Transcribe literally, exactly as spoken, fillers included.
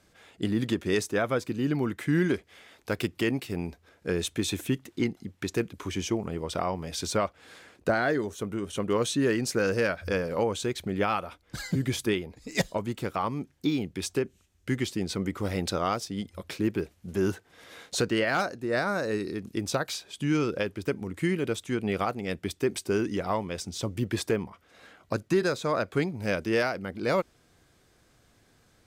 En lille G P S, det er faktisk et lille molekyle, der kan genkende øh, specifikt ind i bestemte positioner i vores arvemasse. Så der er jo, som du, som du også siger i indslaget her, øh, over seks milliarder byggesten, ja. Og vi kan ramme en bestemt byggesten, som vi kunne have interesse i og klippe ved. Så det er, det er en saks styret af et bestemt molekyle, der styrer den i retning af et bestemt sted i arvemassen, som vi bestemmer. Og det, der så er pointen her, det er, at man laver